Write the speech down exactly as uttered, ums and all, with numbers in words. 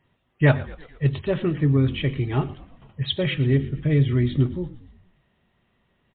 Yeah, it's definitely worth checking out, especially if the pay is reasonable.